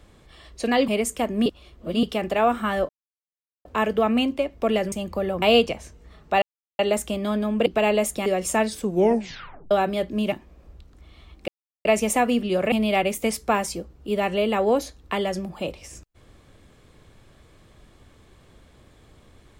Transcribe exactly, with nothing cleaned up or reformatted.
Son las mujeres que admiro y que han trabajado arduamente por las mujeres en Colombia. A ellas, para las que no nombré, para las que han ido a alzar su voz, toda mi admiración. Gracias a Biblio regenerar este espacio y darle la voz a las mujeres.